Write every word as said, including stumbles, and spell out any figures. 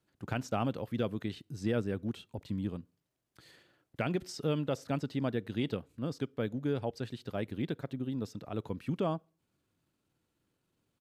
Du kannst damit auch wieder wirklich sehr, sehr gut optimieren. Dann gibt es ähm, das ganze Thema der Geräte. Ne? Es gibt bei Google hauptsächlich drei Gerätekategorien. Das sind alle Computer,